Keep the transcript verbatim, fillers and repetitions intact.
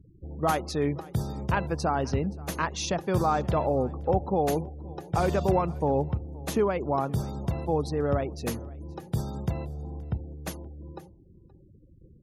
Write to advertising at sheffield live dot org or call oh one one four, two eight one, four oh eight two.